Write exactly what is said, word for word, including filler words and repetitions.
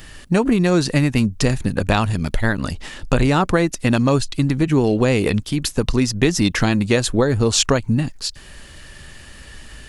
Nobody knows anything definite about him apparently, but he operates in a most individual way and keeps the police busy trying to guess where he'll strike next.